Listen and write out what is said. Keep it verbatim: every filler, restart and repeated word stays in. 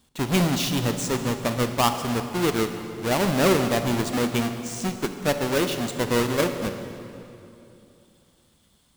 To him she had signaled from her box in the theater, well knowing that he was making secret preparations for her elopement.